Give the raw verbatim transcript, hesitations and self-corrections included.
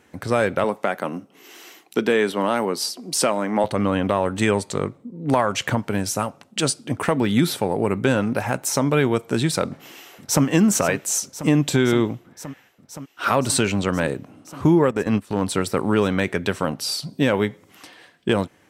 Because I, I look back on the days when I was selling multi-million dollar deals to large companies, how just incredibly useful it would have been to have somebody with, as you said, some insights some, some, into some, some, some, how decisions are made. Who are the influencers that really make a difference? You know, we, you know,